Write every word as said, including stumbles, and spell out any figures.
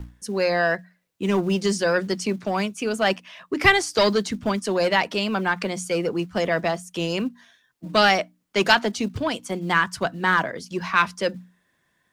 where, you know, we deserved the two points. He was like, we kind of stole the two points away that game. I'm not going to say that we played our best game, but they got the two points, and that's what matters. You have to